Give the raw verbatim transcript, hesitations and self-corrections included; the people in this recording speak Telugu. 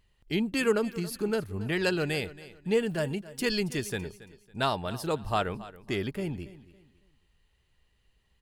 ఇంటి రుణం తీసుకున్న రెండేళ్లలోనే నేను దాన్ని చెల్లించేసాను, నా మనసులో భారం తేలికైంది.